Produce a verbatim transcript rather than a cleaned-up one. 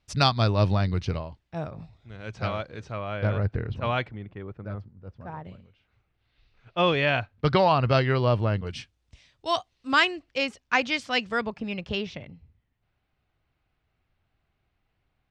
It's not my love language at all. Oh. No, that's how I, it's how I, that uh, right there is how I communicate with him. That's, that's my Got love it. language. Oh, yeah. But go on about your love language. Well, mine is I just like verbal communication.